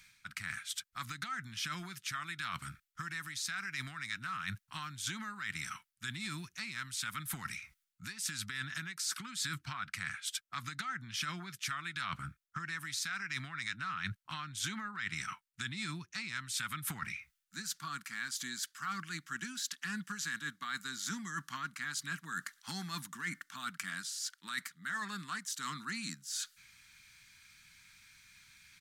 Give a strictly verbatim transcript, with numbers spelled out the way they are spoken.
Podcast of The Garden Show with Charlie Dobbin. Heard every Saturday morning at nine on Zoomer Radio, the new A M seven forty. This has been an exclusive podcast of The Garden Show with Charlie Dobbin. Heard every Saturday morning at nine on Zoomer Radio, the new A M seven forty. This podcast is proudly produced and presented by the Zoomer Podcast Network, home of great podcasts like Marilyn Lightstone Reads.